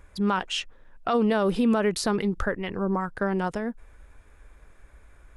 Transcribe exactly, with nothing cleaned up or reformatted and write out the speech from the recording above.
much. Oh no, he muttered some impertinent remark or another.